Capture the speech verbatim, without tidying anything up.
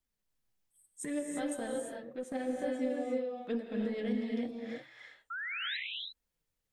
Sí me pasa. O sea, antes yo, bueno, cuando yo era niña,